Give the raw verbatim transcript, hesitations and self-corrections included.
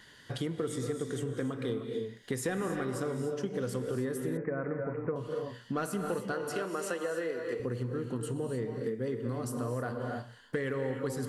quién, pero sí siento que es un tema que, que se ha normalizado mucho y que las autoridades tienen que darle un poquito más importancia, más allá de, de por ejemplo, el consumo de, de vape, ¿no? Hasta ahora. Pero pues